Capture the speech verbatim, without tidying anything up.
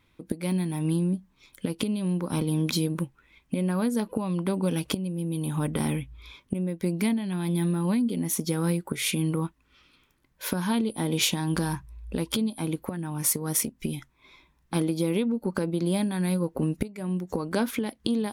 kupigana na mimi, lakini mbwa alimjibu, ninaweza kuwa mdogo lakini mimi ni hodari. Nimepigana na wanyama wengi na sijawahi kushindwa. Fahali alishangaa, lakini alikuwa na wasiwasi pia. Alijaribu kukabiliana naye kwa kumpiga mbu kwa ghafla ila